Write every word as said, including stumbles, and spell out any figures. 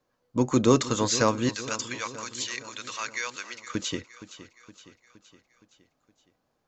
Beaucoup d'autres ont servi de patrouilleurs côtiers ou de dragueurs de mines côtiers.